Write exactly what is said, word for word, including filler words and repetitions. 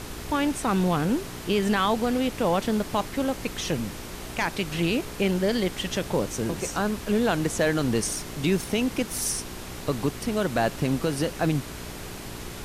Point someone is now going to be taught in the popular fiction category in the literature courses. Okay, I'm a little undecided on this. Do you think it's a good thing or a bad thing? Because, I mean,